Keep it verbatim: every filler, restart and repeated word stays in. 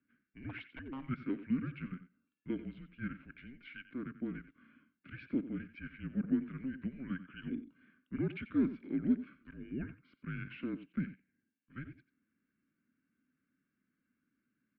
Nu știm unde se află regele. L-am văzut ieri fugind și tare palid. Tristă apariție fie vorba între noi, domnule Crillon. În orice caz, a luat drumul spre Charté. Veniți?